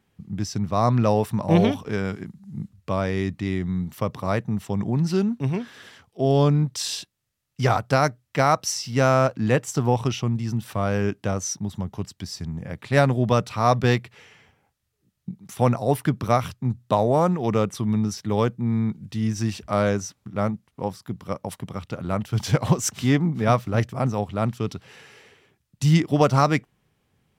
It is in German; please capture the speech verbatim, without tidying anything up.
ein bisschen Warmlaufen auch mhm. äh, bei dem Verbreiten von Unsinn. Mhm. Und ja, da gab es ja letzte Woche schon diesen Fall, das muss man kurz ein bisschen erklären. Robert Habeck von aufgebrachten Bauern oder zumindest Leuten, die sich als Land, aufgebra- aufgebrachte Landwirte ausgeben, ja, vielleicht waren es auch Landwirte, die Robert Habeck